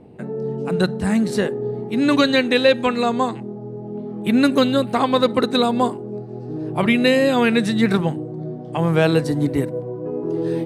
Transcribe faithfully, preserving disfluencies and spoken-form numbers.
அந்த தேங்க்ஸை இன்னும் கொஞ்சம் டிலே பண்ணலாமா, இன்னும் கொஞ்சம் தாமதப்படுத்தலாமா அப்படின்னு அவன் என்ன செஞ்சிட்டு இருப்பான், அவன் வேலை செஞ்சிட்டே இருப்பான்.